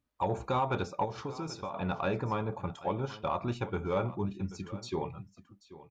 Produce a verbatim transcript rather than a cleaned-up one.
Aufgabe des Ausschusses war eine allgemeine Kontrolle staatlicher Behörden und Institutionen.